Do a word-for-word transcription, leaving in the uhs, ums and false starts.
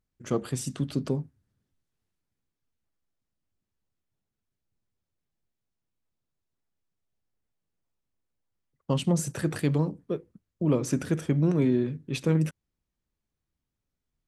tu apprécies tout autant? Franchement, c'est très très bon. Euh, Oula, c'est très très bon et, et je t'invite.